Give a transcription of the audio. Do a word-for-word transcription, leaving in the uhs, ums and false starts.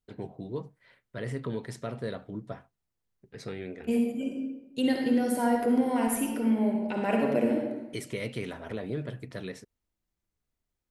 con jugo, parece como que es parte de la pulpa. Eso a mí me encanta. Eh, y no, y no sabe como así, como amargo, perdón. Es que hay que lavarla bien para quitarle eso.